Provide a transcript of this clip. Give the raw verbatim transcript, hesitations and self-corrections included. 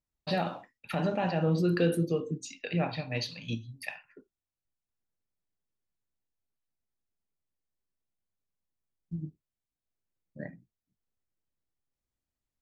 好像反正大家都是各自做自己的，又好像没什么意义这样子。嗯，对，